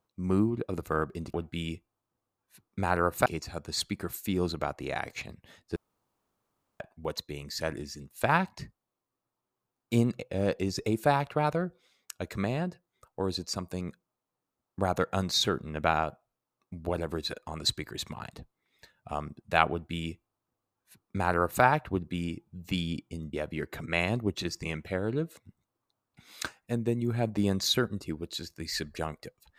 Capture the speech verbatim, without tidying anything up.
mood of the verb would be matter of fact. It's how the speaker feels about the action. So what's being said is in fact, in uh, is a fact rather, a command, or is it something rather uncertain about whatever is on the speaker's mind? Um, that would be matter of fact would be the in you have your command, which is the imperative, and then you have the uncertainty, which is the subjunctive.